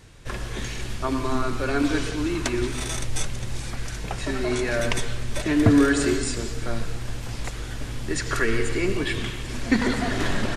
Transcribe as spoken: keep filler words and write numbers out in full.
Um, uh, but I'm going to leave you to the uh, tender mercies of uh, this crazed Englishman.